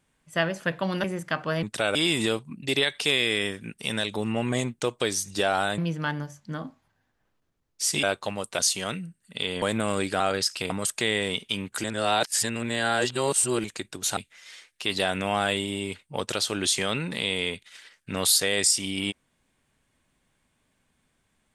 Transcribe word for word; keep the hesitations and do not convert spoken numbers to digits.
¿sabes? Fue como una que se escapó de Entrar. Y yo diría que en algún momento, pues ya mis manos, ¿no? sí, la connotación. Eh, bueno, digamos que, digamos que inclinarse en un yo soy el que tú sabes que ya no hay otra solución. Eh, no sé si